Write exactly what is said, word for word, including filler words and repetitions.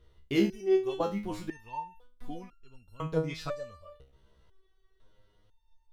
এই দিনে গবাদি পশুদের রং, ফুল এবং ঘণ্টা দিয়ে সাজানো হয়।